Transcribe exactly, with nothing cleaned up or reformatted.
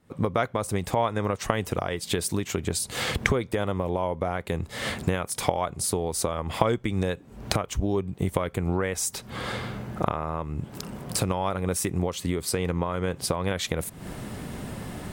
my back must have been tight, and then when I trained today, it's just literally just tweaked down in my lower back, and now it's tight and sore. So I'm hoping that, touch wood, if I can rest um, tonight, I'm going to sit and watch the U F C in a moment. So I'm actually going to